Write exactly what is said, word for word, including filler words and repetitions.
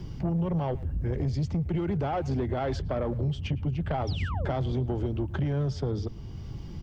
por normal. É, existem prioridades legais para alguns tipos de casos. Casos envolvendo crianças,